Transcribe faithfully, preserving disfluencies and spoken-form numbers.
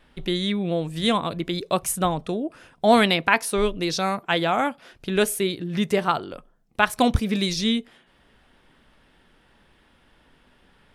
Les pays où on vit, les pays occidentaux, ont un impact sur des gens ailleurs. Puis là, c'est littéral, là. Parce qu'on privilégie